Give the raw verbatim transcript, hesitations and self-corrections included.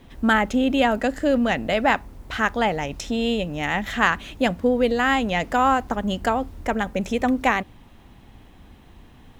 มาที่เดียวก็คือเหมือนได้แบบพักหลายๆที่อย่างเงี้ยค่ะอย่างพูลวิลล่าอย่างเงี้ยก็ตอนนี้ก็กำลังเป็นที่ต้องการ